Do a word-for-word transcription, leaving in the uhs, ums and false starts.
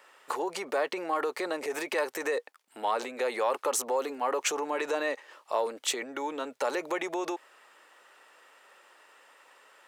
ಹೋಗಿ ಬ್ಯಾಟಿಂಗ್ ಮಾಡೋಕೆ ನಂಗೆ ಹೆದರಿಕೆ ಆಗ್ತಿದೆ. ಮಾಲಿಂಗ ಯಾರ್ಕರ್ಸ್ ಬೌಲಿಂಗ್ ಮಾಡೋಕ್ ಶುರು ಮಾಡಿದಾನೆ. ಅವನ್ ಚೆಂಡು ನನ್ ತಲೆಗ್ ಬಡಿಬೋದು.